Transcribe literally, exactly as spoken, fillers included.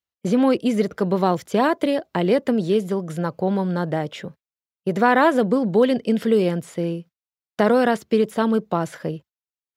Зимой изредка бывал в театре, а летом ездил к знакомым на дачу. И два раза был болен инфлюенцией. Второй раз перед самой Пасхой.